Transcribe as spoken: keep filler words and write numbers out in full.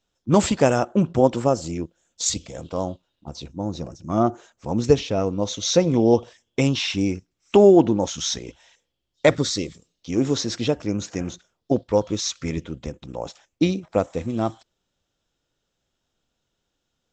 não ficará um ponto vazio sequer. Então, meus irmãos e minhas irmãs, vamos deixar o nosso Senhor encher todo o nosso ser. É possível que eu e vocês que já cremos temos o próprio Espírito dentro de nós. E, para terminar,